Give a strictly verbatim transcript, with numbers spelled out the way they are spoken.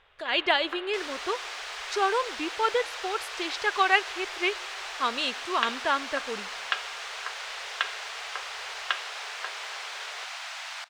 Sky ডাইভিংয়ের মতো চরম বিপদের স্পোর্টস চেষ্টা করার ক্ষেত্রে আমি একটু আমতা আমতা করি।